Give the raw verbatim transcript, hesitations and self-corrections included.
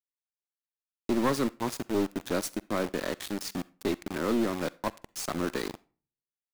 It was impossible to justify the actions he'd taken early on that hot summer day.